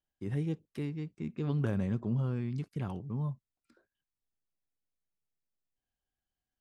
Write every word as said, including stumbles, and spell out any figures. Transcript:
Chị thấy cái cái cái cái cái vấn đề này nó cũng hơi nhức cái đầu đúng không?